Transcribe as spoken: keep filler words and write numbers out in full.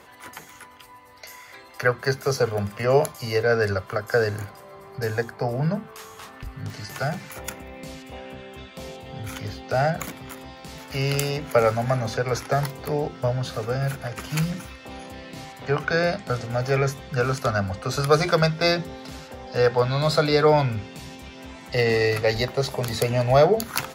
Creo que esta se rompió y era de la placa del, del Ecto uno. Aquí está. Aquí está. Y para no manosearlas tanto, vamos a ver aquí. Creo que las demás ya las, ya las tenemos. Entonces básicamente, eh, pues no nos salieron eh, galletas con diseño nuevo.